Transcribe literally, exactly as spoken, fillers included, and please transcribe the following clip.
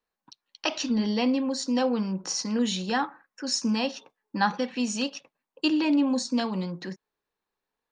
Akken llan imusnawen n tesnujya, tusnakt neɣ tafizikt i llan imusnawen n tutlayt.